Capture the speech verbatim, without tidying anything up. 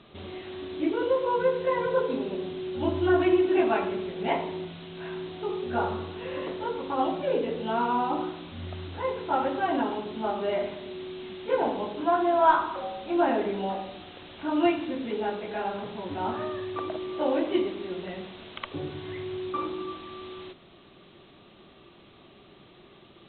自分の送別会の時にもつ鍋にすればいいですよね。そっか、ちょっと楽しみですな。早く食べたいな、もつ鍋。でももつ鍋は今よりも寒い季節になってからの方がきっと美味しいですよね。